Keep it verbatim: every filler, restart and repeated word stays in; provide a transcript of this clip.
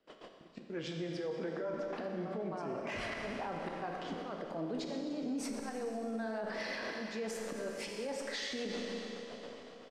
Președinții au plecat în funcție. Am plecat și toată conducerea. Mi se pare un gest firesc și